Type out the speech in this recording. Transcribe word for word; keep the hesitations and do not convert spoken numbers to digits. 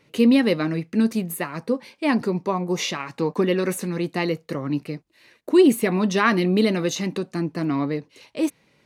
che mi avevano ipnotizzato e anche un po' angosciato con le loro sonorità elettroniche. Qui siamo già nel millenovecentottantanove e